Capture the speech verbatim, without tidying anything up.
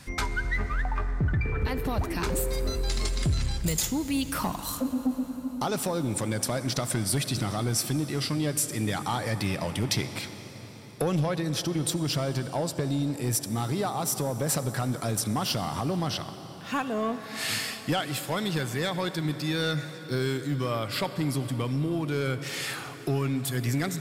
Ein Podcast mit Tobi Koch. Alle Folgen von der zweiten Staffel Süchtig nach alles findet ihr schon jetzt in der A R D Audiothek. Und heute ins Studio zugeschaltet aus Berlin ist Maria Astor, besser bekannt als Mascha. Hallo Mascha. Hallo. Ja, ich freue mich ja sehr, heute mit dir äh, über Shoppingsucht, über Mode und äh, diesen ganzen